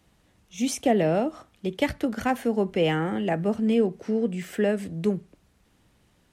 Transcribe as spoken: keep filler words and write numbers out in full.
Jusqu'alors, les cartographes européens la bornaient au cours du fleuve Don.